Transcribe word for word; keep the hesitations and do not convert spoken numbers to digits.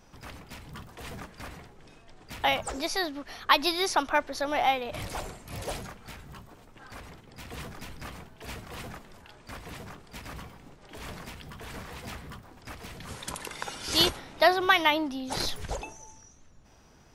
Alright, this is, I did this on purpose. I'm gonna edit. See, those are my nineties.